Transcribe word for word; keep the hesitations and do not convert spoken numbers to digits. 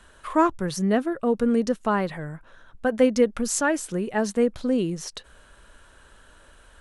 Croppers never openly defied her, but they did precisely as they pleased.